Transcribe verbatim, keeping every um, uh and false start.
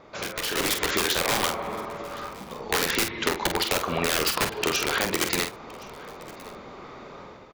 se lo mismo refieres a Roma o Egipto, cómo es la comunidad de los coptos, la gente que tiene